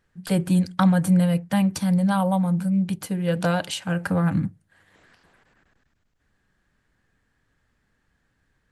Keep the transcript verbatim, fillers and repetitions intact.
dediğin ama dinlemekten kendini alamadığın bir tür ya da şarkı var mı?